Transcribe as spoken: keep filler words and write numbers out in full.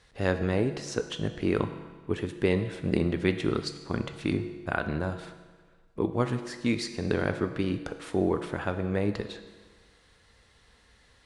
To have made such an appeal would have been, from the individualist point of view, bad enough. But what excuse can there ever be put forward for having made it?